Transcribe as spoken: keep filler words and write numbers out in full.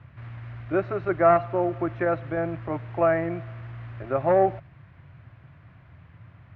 This is the gospel which has been proclaimed in the whole